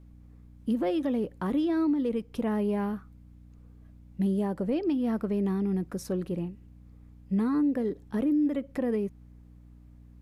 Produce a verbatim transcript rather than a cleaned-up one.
இவைகளை அறியாமல் இருக்கிறாயா? மெய்யாகவே மெய்யாகவே நான் உனக்கு சொல்கிறேன், நாங்கள் அறிந்திருக்கிறதை